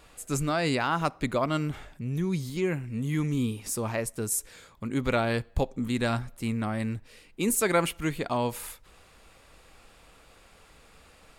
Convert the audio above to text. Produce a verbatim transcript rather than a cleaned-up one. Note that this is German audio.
Das neue Jahr hat begonnen. New Year, New Me, so heißt es. Und überall poppen wieder die neuen Instagram-Sprüche auf.